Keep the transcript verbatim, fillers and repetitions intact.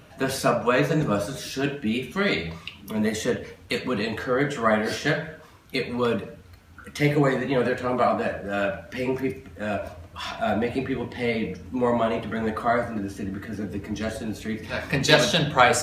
The subways and the buses should be free, and they should. It would encourage ridership. It would take away the, you know, they're talking about that uh, paying people, uh, uh, making people pay more money to bring their cars into the city because of the congestion in the streets. Uh, congestion price.